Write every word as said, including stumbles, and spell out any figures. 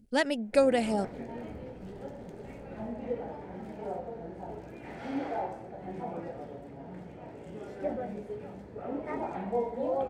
Let me go to hell.